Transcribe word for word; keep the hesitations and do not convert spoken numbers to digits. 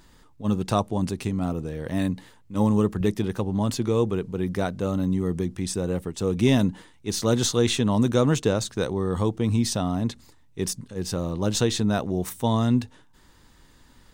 one of the top ones that came out of there. And no one would have predicted it a couple months ago, but it, but it got done, and you were a big piece of that effort. So, again, it's legislation on the governor's desk that we're hoping he signed. It's, it's a legislation that will fund